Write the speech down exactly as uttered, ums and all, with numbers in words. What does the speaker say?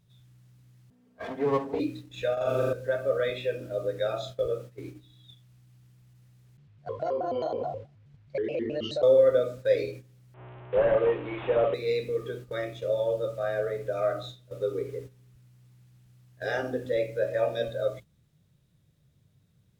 And your feet shod with the preparation of the gospel of peace. Taking the sword of faith, wherein ye shall be able to quench all the fiery darts of the wicked, and to take the helmet of